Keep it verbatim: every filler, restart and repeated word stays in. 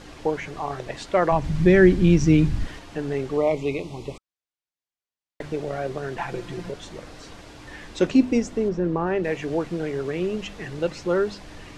portion are. And they start off very easy and then gradually get more difficult. Exactly where I learned how to do lip slurs. So keep these things in mind as you're working on your range and lip slurs.